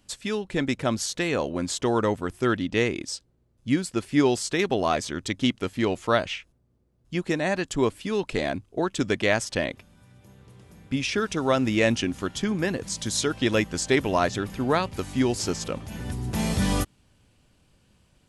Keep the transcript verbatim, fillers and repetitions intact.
Fuel can become stale when stored over thirty days. Use the fuel stabilizer to keep the fuel fresh. You can add it to a fuel can or to the gas tank. Be sure to run the engine for two minutes to circulate the stabilizer throughout the fuel system.